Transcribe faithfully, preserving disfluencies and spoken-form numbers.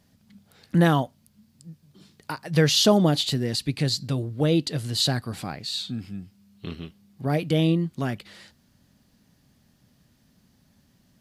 Now, uh, there's so much to this because the weight of the sacrifice, mm-hmm. Mm-hmm. right, Dane? Like,